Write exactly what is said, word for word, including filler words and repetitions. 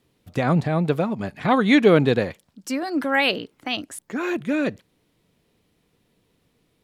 Downtown Development. How are you doing today? Doing great. Thanks. Good, good.